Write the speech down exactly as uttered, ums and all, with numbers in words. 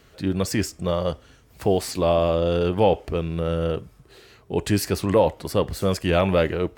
nazisterna forsla vapen och tyska soldater så här på svenska järnvägar upp